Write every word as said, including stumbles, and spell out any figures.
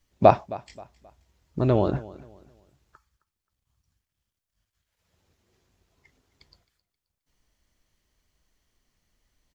Va, va, va, va. Mandame una.